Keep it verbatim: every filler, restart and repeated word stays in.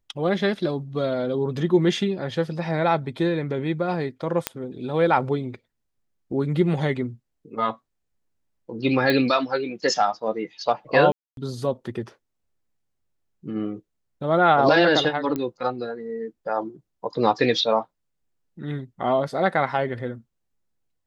هو انا شايف لو ب... لو رودريجو مشي، انا شايف ان احنا هنلعب بكده، لامبابي بقى هيتطرف اللي هو يلعب وينج ونجيب مهاجم. اه، وتجيب مهاجم بقى، مهاجم تسعة صريح، صح اه كده؟ بالظبط كده. امم. طب انا اقول والله انا لك على شايف حاجه. برضو الكلام ده يعني بتاع، اقنعتني بصراحة. امم اه اسالك على حاجه كده.